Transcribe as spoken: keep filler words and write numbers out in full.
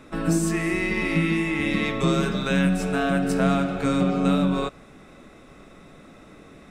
See, but let's not talk of love.